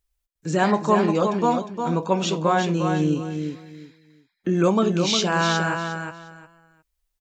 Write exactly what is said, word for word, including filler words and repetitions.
זה המקום להיות בו, המקום שבו אני לא מרגישה